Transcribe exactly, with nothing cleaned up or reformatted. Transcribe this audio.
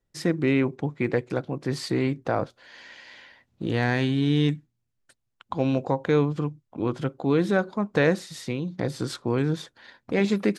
perceber o porquê daquilo acontecer e tal. E aí, como qualquer outro, outra coisa, acontece sim, essas coisas. E a gente tem que